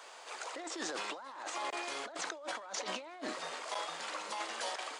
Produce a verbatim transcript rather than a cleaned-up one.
This is a blast. Let's go across again.